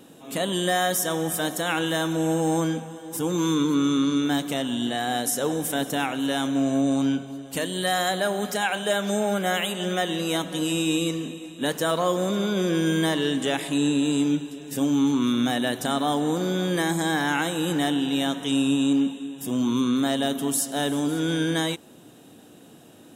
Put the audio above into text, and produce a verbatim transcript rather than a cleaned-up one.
كلا سوف تعلمون ثم كلا سوف تعلمون كلا لو تعلمون علم اليقين لترون الجحيم ثم لترونها عين اليقين ثم لتسألن